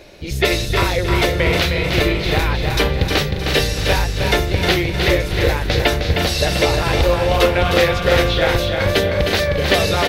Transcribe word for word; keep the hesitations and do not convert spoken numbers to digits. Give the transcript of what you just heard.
He says I remain in that. That, that's the greatest. That's why I don't wanna miss her shot. Because I'm